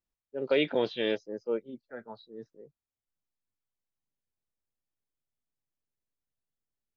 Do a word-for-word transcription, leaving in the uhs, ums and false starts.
なんかいいかもしれないですね。そう、いい機会かもしれないですね。